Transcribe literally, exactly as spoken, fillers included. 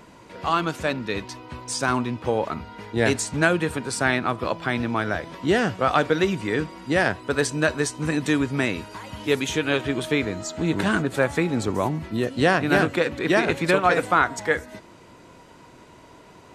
I'm offended sound important. Yeah. It's no different to saying I've got a pain in my leg. Yeah. Right, I believe you. Yeah. But there's, no, there's nothing to do with me. Yeah, but you shouldn't hurt people's feelings. Well, you yeah. can if their feelings are wrong. Yeah, yeah, you know, yeah. Get, if, yeah. if you don't okay. like the facts, get...